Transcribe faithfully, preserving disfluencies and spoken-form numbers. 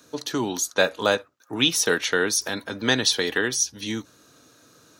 tools that let researchers and administrators view